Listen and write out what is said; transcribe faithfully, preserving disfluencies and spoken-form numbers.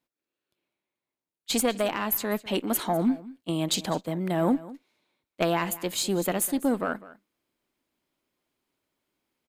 She said they asked her if Peyton was home, and she told them no. They asked if she was at a sleepover.